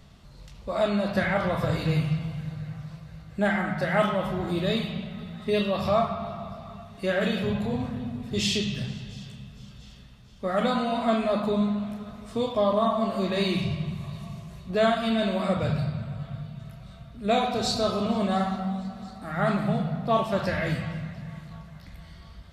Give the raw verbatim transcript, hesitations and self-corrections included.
وأن نتعرف إليه. نعم، تعرفوا إليه في الرخاء يعرفكم في الشدة، واعلموا أنكم فقراء إليه دائما وأبدا، لا تستغنون عنه طرفة عين.